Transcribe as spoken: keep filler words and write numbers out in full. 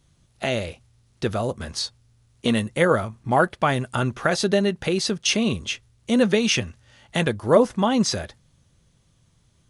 A. Developments. In an era marked by an unprecedented pace of change, innovation, and a growth mindset,